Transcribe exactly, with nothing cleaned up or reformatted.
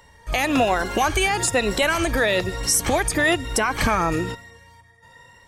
and more. Want the edge? Then get on the grid. sports grid dot com.